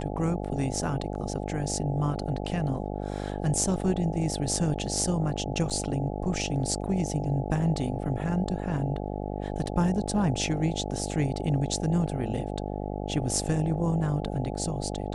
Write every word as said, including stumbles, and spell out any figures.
to grope for these articles of dress in mud and kennel, and suffered in these researches so much jostling, pushing, squeezing and bandying from hand to hand, that by the time she reached the street in which the notary lived, she was fairly worn out and exhausted.